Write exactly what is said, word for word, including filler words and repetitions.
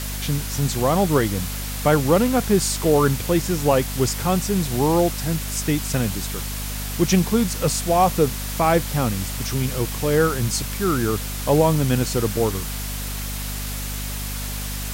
since Ronald Reagan by running up his score in places like Wisconsin's rural tenth State Senate District, which includes a swath of five counties between Eau Claire and Superior along the Minnesota border.